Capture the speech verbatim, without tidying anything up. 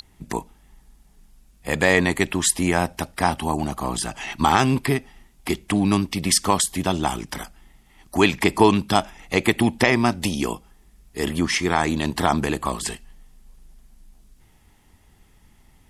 È bene che tu stia attaccato a una cosa, ma anche che tu non ti discosti dall'altra. Quel che conta è che tu tema Dio e riuscirai in entrambe le cose.